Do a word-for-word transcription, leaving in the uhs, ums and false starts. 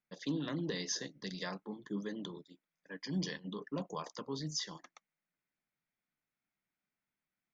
finlandese degli album più venduti, raggiungendo la quarta posizione.